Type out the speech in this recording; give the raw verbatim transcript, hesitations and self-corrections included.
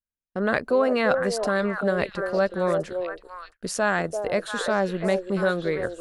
I'm not going out this time of night to collect laundry. Besides, the exercise would make me hungrier.